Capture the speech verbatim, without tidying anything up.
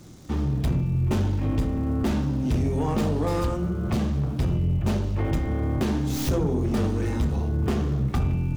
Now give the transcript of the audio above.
You wanna run, so you ramble.